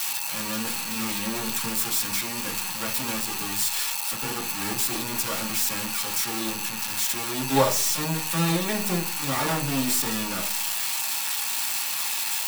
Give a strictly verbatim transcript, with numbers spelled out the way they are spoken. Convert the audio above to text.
And then, you know, you in the twenty-first century, like, recognize that there's a bit of a bridge that you need to understand culturally and contextually. Yes. And, and I even think, you know, I don't hear you saying that